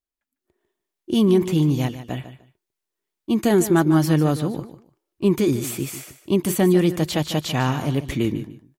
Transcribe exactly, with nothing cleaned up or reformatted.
Ingenting hjälper. Inte ens Mademoiselle Oiseau. Inte Isis. Inte Señorita Cha-Cha-Cha eller Plum.